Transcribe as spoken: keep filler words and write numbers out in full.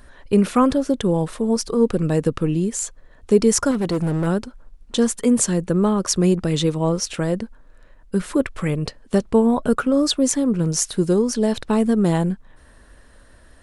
In front of the door forced open by the police, they discovered in the mud, just inside the marks made by Gevrol's tread, a footprint that bore a close resemblance to those left by the man